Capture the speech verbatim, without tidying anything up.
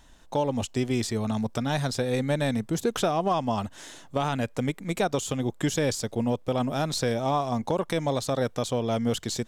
kolmosdivisioonaa, mutta näinhän se ei mene, niin pystyykö sä avaamaan vähän, että mikä tuossa on niinku kyseessä, kun oot pelannut N C A A:n korkeimmalla sarjatasolla ja myöskin sit